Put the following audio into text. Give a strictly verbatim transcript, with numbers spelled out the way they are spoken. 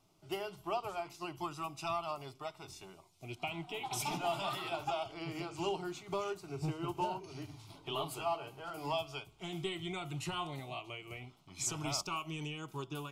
Dan's brother actually puts rum chata on his breakfast cereal. On his pancakes? You know, he, has, uh, he has little Hershey bars in the cereal bowl. And he, he loves it. it. Aaron loves it. And Dave, you know I've been traveling a lot lately. Somebody have. stopped me in the airport. They're like,